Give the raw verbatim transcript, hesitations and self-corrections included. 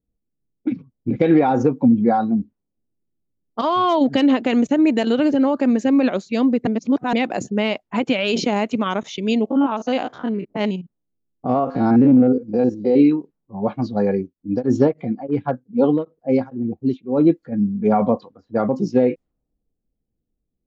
ده كان بيعذبكم مش بيعلمكم. اه وكان كان مسمي ده لدرجه ان هو كان مسمي العصيان بتاع مسميها باسماء، هاتي عيشه، هاتي معرفش مين، وكل عصايه اتخن من الثانيه. اه كان عندنا مدرس جاي واحنا صغيرين، المدرس ده كان اي حد بيغلط، اي حد ما بيحلش الواجب كان بيعبطه، بس بيعبطه ازاي؟